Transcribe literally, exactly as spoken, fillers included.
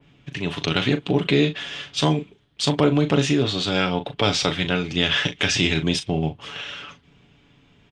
marketing en fotografía porque son, son pare- muy parecidos, o sea, ocupas al final del día casi el mismo,